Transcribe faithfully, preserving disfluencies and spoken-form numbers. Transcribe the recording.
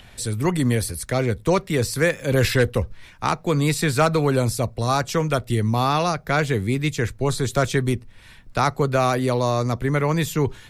Drugi mjesec, kaže, to ti je sve rešeto. Ako nisi zadovoljan sa plaćom, da ti je mala, kaže, vidit ćeš poslije šta će biti. Tako da, jel, na primjer, oni su